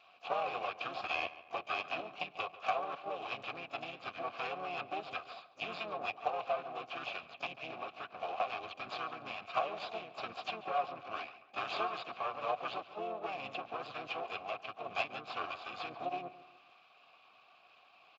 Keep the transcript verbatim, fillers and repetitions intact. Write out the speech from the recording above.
high electricity, but they do keep the power flowing to meet the needs of your family and business. Using only qualified electricians, B P Electric of Ohio has been serving the entire state since two thousand three. Their service department offers a full range of residential electrical maintenance services, including